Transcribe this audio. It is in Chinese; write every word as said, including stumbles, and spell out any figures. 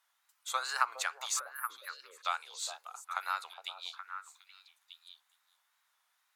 算是他们讲第三大牛市吧，看他怎么定义。